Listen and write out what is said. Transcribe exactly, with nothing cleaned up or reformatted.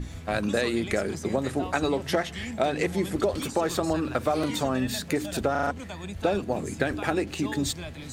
And there you go, the wonderful Analog Trash. And if you've forgotten to buy someone a Valentine's gift today, don't worry, don't panic. You can